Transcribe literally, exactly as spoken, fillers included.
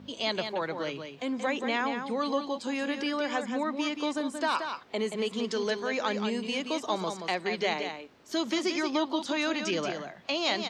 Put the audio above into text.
and affordably. And right now, your local Toyota dealer has more vehicles in stock and is making delivery on new vehicles almost every day. So visit your local Toyota dealer and